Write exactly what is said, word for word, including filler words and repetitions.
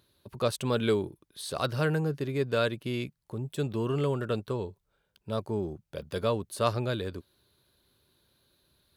కస్టమర్లు సాధారణంగా తిరిగే దారికి కొంచెం దూరంలో ఉండటంతో నాకు పెద్దగా ఉత్సాహంగా లేదు.